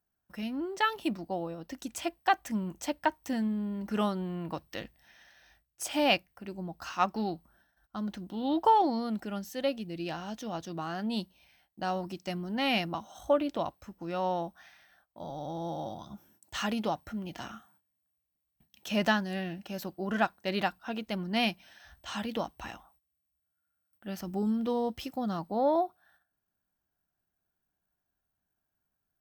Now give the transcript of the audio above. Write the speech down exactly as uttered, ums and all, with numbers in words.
굉장히 무거워요. 특히 책 같은 책 같은 그런 것들. 책 그리고 뭐 가구 아무튼 무거운 그런 쓰레기들이 아주 아주 많이 나오기 때문에 막 허리도 아프고요. 어 다리도 아픕니다. 계단을 계속 오르락 내리락 하기 때문에 다리도 아파요. 그래서 몸도 피곤하고